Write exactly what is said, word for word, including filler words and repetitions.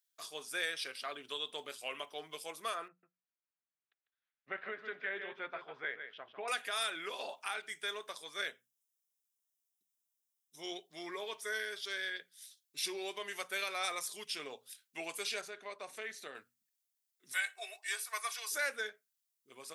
החוזה שאפשר לבדוד אותו בכל מקום ובכל זמן, וקריסטיאן קייג' רוצה את החוזה. עכשיו כל הקהל, לא, אל תיתן לו את החוזה. והוא, והוא לא רוצה ש... שהוא עוד פעם יוותר על, על הזכות שלו, והוא רוצה שיעשה כבר את הפייסטרן, ויש מצב שהוא עושה את זה, ובסוף